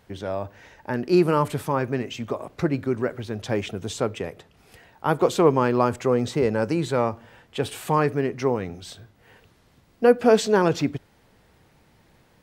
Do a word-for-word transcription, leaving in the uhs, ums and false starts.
are, and even after five minutes you've got a pretty good representation of the subject. I've got some of my life drawings here. Now these are just five minute drawings. No personality.